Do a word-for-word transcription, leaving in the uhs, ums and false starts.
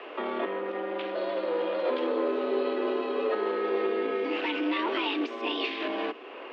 Right now I am safe.